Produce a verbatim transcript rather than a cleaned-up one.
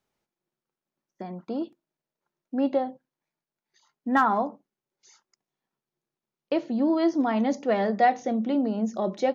centimeter. Now, if u is minus twelve, that simply means object